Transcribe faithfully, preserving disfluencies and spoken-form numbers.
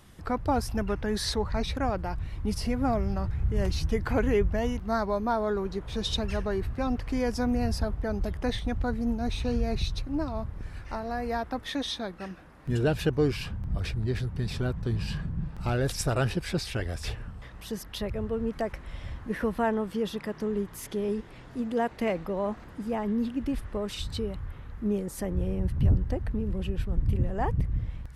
Tylko postne, bo to jest sucha środa. Nic nie wolno jeść, tylko rybę i mało, mało ludzi przestrzega, bo i w piątki jedzą mięso, w piątek też nie powinno się jeść. No, ale ja to przestrzegam. Nie zawsze, bo już osiemdziesiąt pięć lat to już, ale staram się przestrzegać. Przestrzegam, bo mi tak wychowano w wierze katolickiej i dlatego ja nigdy w poście mięsa nie jem w piątek, mimo że już mam tyle lat.